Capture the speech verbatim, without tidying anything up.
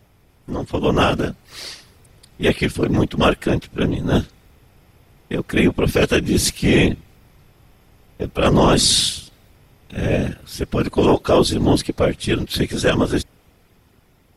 Não falou nada. E aqui foi muito marcante para mim, né? Eu creio que o profeta disse que é para nós, é, você pode colocar os irmãos que partiram, se você quiser, mas